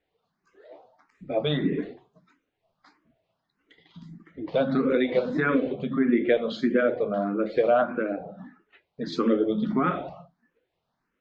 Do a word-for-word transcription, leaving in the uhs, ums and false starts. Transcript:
Va bene. Intanto ringraziamo tutti quelli che hanno sfidato la, la serata e sono venuti qua.